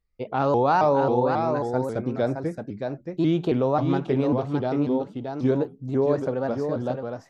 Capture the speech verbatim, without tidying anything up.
eh, adobado en una salsa picante, salsa picante y que lo vas manteniendo, girando, girando. Yo, yo esa preparación la